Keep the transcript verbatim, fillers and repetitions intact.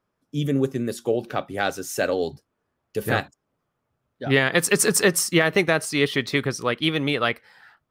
even within this Gold Cup, he has a settled defense. Yeah, yeah. yeah it's, it's, it's, it's, yeah, I think that's the issue too. Cause like, even me, like,